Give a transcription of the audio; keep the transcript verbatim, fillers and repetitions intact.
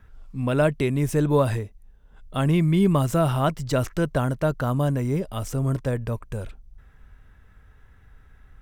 मला tennis elbow आहे आणि मी माझा हात जास्त ताणता कामा नये असं म्हणतायत डॉक्टर.